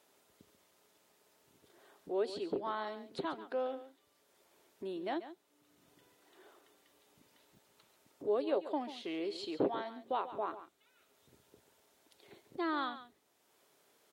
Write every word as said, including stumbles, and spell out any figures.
我喜欢唱歌，你呢？我有空时喜欢画画。那